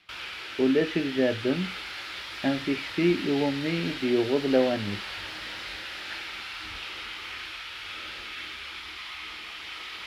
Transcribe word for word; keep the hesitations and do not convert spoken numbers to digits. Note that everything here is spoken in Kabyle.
ulac i iǧehden am tikti iwumi i d-yuweḍ lawan-is.